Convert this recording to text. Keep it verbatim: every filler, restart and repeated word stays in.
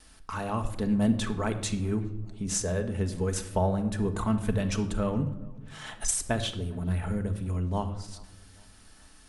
"I often meant to write to you," he said, his voice falling to a confidential tone, "especially when I heard of your loss.